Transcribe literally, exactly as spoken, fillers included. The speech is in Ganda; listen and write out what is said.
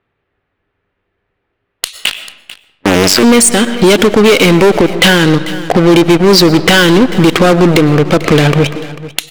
Omusomesa yatukubye embooko ttaano ku buli bibuuzo bitaano bye twagudde mu lupapula lwe.